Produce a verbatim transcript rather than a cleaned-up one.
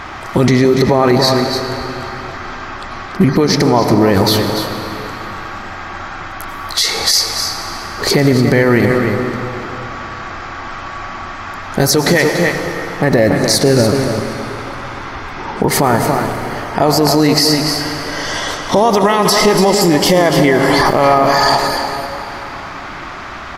Onto the bodies. We pushed them off the rails. Jesus. We can't even bury him. That's okay. My dad stood up. We're fine. How's those leaks? A lot of the rounds hit mostly the cab here. Uh...